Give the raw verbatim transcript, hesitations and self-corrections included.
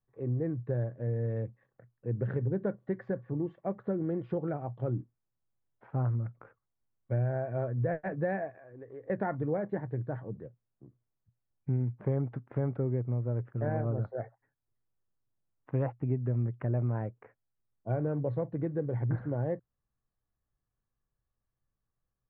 ان انت آه، بخبرتك تكسب فلوس اكتر من شغل اقل. فاهمك. فده ده اتعب دلوقتي هترتاح قدام. مم. فهمت فهمت وجهة نظرك في ده الموضوع ده. نصيحتي. فرحت جدا بالكلام معاك. انا انبسطت جدا بالحديث معاك.